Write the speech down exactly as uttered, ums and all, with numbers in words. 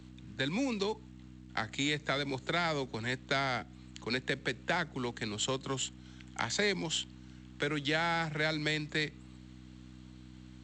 del mundo. Aquí está demostrado con, esta, con este espectáculo que nosotros hacemos, pero ya realmente